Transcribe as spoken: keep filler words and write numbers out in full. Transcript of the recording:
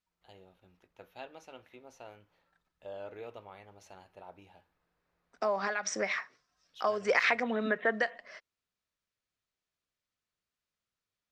ايوه فهمتك. طب هل مثلا في مثلا آه، رياضة معينة مثلا هتلعبيها؟ اه هلعب سباحة. اه اشمعنى دي حاجة السباحة؟ مهمة تصدق.